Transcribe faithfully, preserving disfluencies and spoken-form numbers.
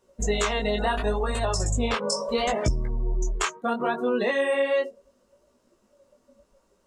And they love the way of a king, yeah. Congratulations.